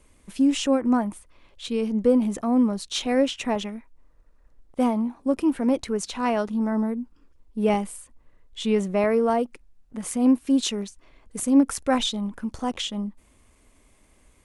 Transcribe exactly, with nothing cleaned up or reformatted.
A few short months, she had been his own most cherished treasure. Then, looking from it to his child, he murmured, "Yes, she is very like, the same features, the same expression, complexion."